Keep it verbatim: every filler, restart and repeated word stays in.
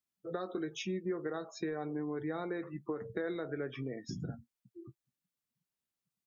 Dato l'eccidio grazie al memoriale di Portella della Ginestra.